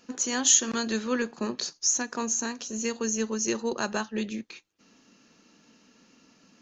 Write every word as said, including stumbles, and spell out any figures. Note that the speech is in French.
vingt et un chemin de Vaux-le-Comte, cinquante-cinq, zéro zéro zéro à Bar-le-Duc